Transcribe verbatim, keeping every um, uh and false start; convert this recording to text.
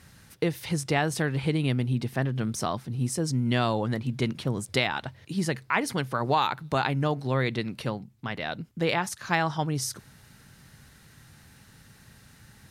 if his dad started hitting him and he defended himself, and he says no, and then he didn't kill his dad. He's like, I just went for a walk, but I know Gloria didn't kill my dad. They ask Kyle how many... Sc-